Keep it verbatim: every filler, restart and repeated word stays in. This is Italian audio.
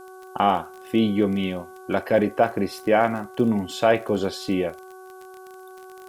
Ah, figlio mio, la carità cristiana tu non sai cosa sia.